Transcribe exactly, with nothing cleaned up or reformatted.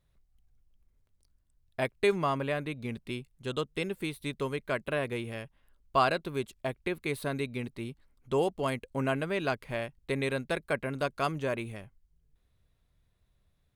Active ਮਾਮਲਿਆਂ ਦੀ ਗਿਣਤੀ ਜਦੋਂ ਤਿੰਨ ਫ਼ੀਸਦੀ ਤੋਂ ਵੀ ਘੱਟ ਰਹਿ ਗਈ ਹੈ, ਭਾਰਤ ਵਿੱਚ ਐਕਟਿਵ ਕੇਸਾਂ ਦੀ ਗਿਣਤੀ ਦੋ ਪੋਇੰਟ ਉਣਨਵੇਂ ਲੱਖ ਹੈ ਤੇ ਨਿਰੰਤਰ ਘਟਣ ਦਾ ਕੰਮ ਜਾਰੀ ਹੈ।